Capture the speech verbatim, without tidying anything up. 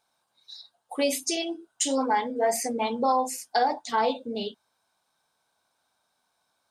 Christine Truman was a member of a tight-knit